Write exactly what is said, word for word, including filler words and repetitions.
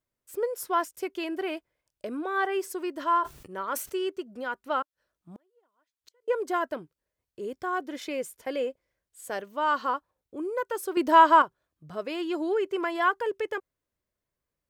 अस्मिन् स्वास्थ्यकेन्द्रे M R ऐ सुविधा नास्ति इति ज्ञात्वा मयि आश्चर्यं जातम्। एतादृशे स्थले सर्वाः उन्नतसुविधाः भवेयुः इति मया कल्पितम्।